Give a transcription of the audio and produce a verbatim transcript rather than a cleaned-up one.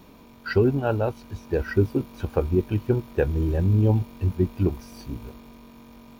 Schuldenerlass ist der Schlüssel zur Verwirklichung der Millennium-Entwicklungsziele.